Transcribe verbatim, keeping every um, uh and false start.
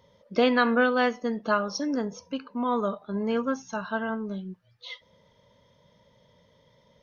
They number less than thousand and speak Molo, a Nilo-Saharan language.